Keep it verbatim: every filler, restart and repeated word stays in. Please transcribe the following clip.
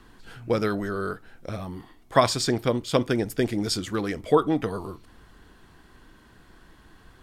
whether we're um, processing th- something and thinking this is really important, or